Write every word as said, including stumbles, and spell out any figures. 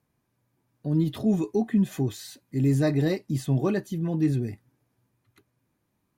On n'y trouve aucune fosse et les agrès y sont relativement désuets.